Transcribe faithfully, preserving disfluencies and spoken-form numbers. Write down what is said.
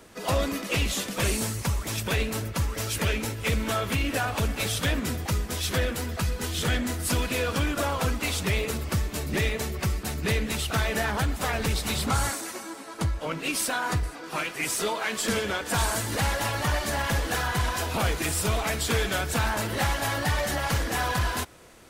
Und ich spring, spring, spring immer wieder und ich schwimm, schwimm, schwimm zu dir rüber und ich nehm, nehm, nehm dich bei der Hand, weil ich dich mag. Und ich sag, heute ist so ein schöner Tag, la la la la la. Heute ist so ein schöner Tag, la la la la la.